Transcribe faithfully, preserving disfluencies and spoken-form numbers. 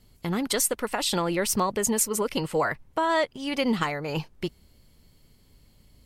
And I'm just the professional your small business was looking for. But you didn't hire me. Be-